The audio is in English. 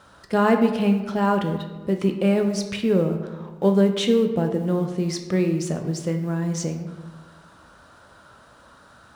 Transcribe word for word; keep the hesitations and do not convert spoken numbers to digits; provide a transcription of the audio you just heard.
The sky became clouded, but the air was pure, although chilled by the northeast breeze that was then rising.